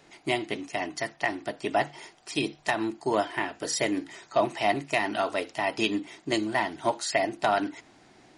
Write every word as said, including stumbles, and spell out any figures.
ยังเป็นการจัดตั้งปฏิบัติที่ต่ำกว่า ห้าเปอร์เซ็นต์ ของแผนการออกไว้ใต้ดิน หนึ่งล้านหกแสน ตอน